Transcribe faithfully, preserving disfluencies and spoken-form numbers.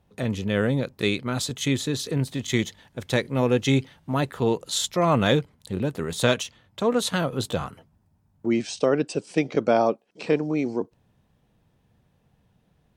Engineering at the Massachusetts Institute of Technology, Michael Strano, who led the research, told us how it was done. We've started to think about, can we re-